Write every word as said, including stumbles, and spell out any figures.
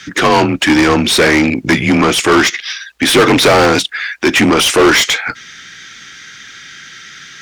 come to them saying that you must first be circumcised, that you must first